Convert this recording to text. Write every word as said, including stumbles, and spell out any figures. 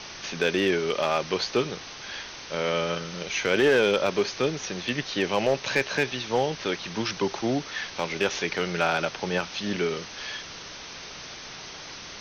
c'est d'aller euh, à Boston. Euh, je suis allé euh, à Boston, c'est une ville qui est vraiment très très vivante, euh, qui bouge beaucoup. Enfin, je veux dire, c'est quand même la, la première ville... Euh,